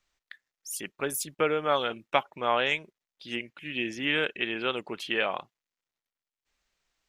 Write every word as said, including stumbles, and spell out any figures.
C'est principalement un parc marin qui inclut les îles et les zones côtières.